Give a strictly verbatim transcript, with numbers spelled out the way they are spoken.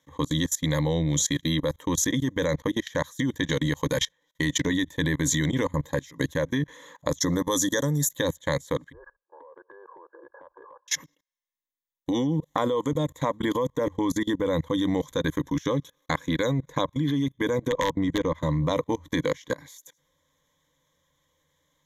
حوزه سینما و موسیقی و توسعه برندهای شخصی و تجاری خودش اجرای تلویزیونی را هم تجربه کرده، از جمله بازیگرانی است که از چند سال پیش وارد حوزه تبلیغات شد. او علاوه بر تبلیغات در حوزه برندهای مختلف پوشاک، اخیراً تبلیغ یک برند آب میوه را هم بر عهده داشته است.